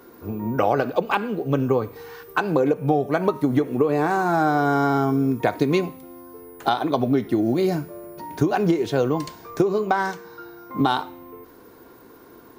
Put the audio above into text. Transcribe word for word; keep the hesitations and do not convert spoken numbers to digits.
Đó là ông anh của mình rồi. Anh mới lớp một là anh mất chú Dũng rồi hả Trác Thùy Miêu. À, anh có một người chú kia thương anh dễ sợ luôn, thương hơn ba mà